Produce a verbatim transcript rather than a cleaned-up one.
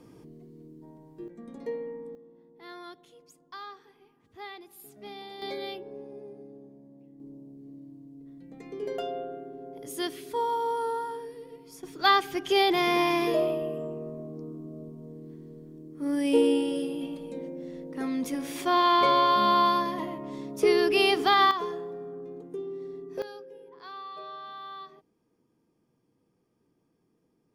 And what keeps our planet spinning is the force of life beginning. We've come too far to give up who we are.